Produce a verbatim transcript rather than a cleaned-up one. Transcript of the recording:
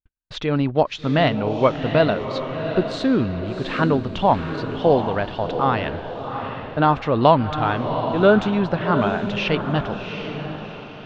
He only watched the men or worked the bellows, but soon he could handle the tongs and haul the red-hot iron. And after a long time, he learned to use the hammer and to shape metal.